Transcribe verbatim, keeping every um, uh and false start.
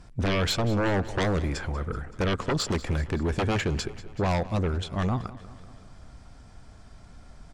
There are some moral qualities, however, that are closely connected with efficiency, while others are not.